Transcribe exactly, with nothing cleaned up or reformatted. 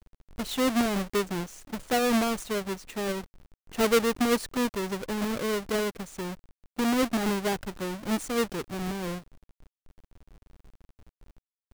A shrewd man of business, a thorough master of his trade, troubled with no scruples of honour or of delicacy, he made money rapidly and saved it when new.